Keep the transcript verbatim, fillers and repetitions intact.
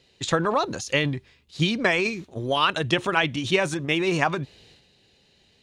He's trying to run this, and he may want a different idea. He hasn't, maybe haven't